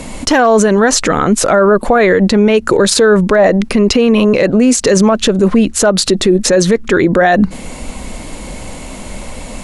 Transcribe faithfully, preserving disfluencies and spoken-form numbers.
Hotels and restaurants are required to make or serve bread containing at least as much of the wheat substitutes as Victory bread.